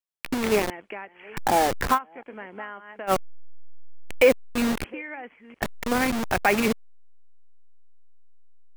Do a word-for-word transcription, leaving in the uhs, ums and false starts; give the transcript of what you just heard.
Yeah, I've got a cough drip in my mouth, so if you hear us, if I use